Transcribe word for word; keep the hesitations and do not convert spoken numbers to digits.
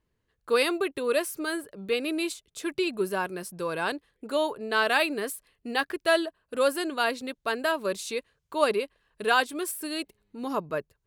کویمبٹورس منٛز بیٚنہِ نِش چھُٹی گُزارنس دوران گوٚو نارائنس نکھہٕ تل روزن واجنہِ پنداہ ؤرشہِ کورِ راجمس سۭتۍ مُحبت۔